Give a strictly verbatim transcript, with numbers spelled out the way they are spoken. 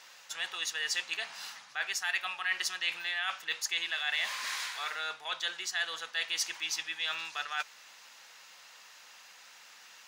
में, तो इस वजह से ठीक है। बाकी सारे कंपोनेंट इसमें देख लें आप फिलिप्स के ही लगा रहे हैं और बहुत जल्दी शायद हो सकता है कि इसकी पीसीबी भी हम बनवा